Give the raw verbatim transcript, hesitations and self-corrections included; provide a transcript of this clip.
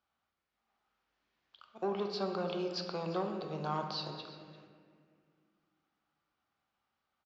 улица галицкая дом двенадцать